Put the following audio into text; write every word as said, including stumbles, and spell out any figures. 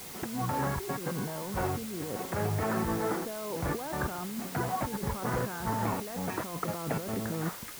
didn't know he needed. So welcome to the podcast Let's Talk About Verticals.